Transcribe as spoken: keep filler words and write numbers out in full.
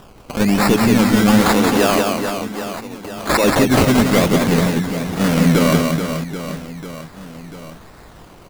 and he said, you know, man, I said, yeah. So I took his finish job at him, and uh,